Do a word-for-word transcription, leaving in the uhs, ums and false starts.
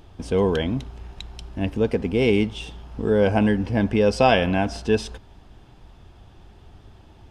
this O-ring, and if you look at the gauge, we're at one hundred ten P S I, and that's just